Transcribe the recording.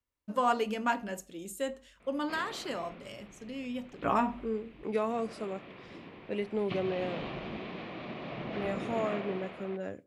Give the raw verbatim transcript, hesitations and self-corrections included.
Var ligger marknadspriset? Och man lär sig av det. Så det är ju jättebra. Mm. Jag har också varit väldigt noga med när jag har mina kunder